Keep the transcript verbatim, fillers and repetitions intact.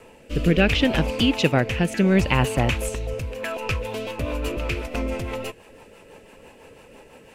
the production of each of our customers' assets.